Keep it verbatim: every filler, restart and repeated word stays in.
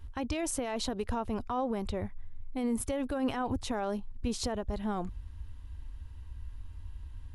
I dare say I shall be coughing all winter, and instead of going out with Charlie, be shut up at home.